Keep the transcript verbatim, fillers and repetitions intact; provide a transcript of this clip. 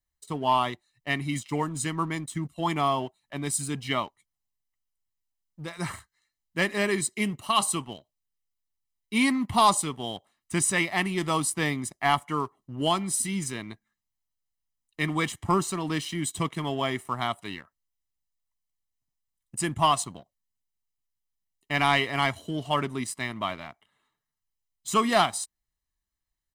to why, and he's Jordan Zimmerman two point oh, and this is a joke. That, that, that is impossible. Impossible to say any of those things after one season in which personal issues took him away for half the year. It's impossible. And I and I wholeheartedly stand by that. So yes,